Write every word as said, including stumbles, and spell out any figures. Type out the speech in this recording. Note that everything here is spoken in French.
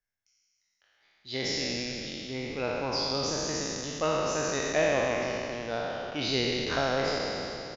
J'ai la France. Donc ça c'est, je pense que ça c'est un qui j'ai travaillé.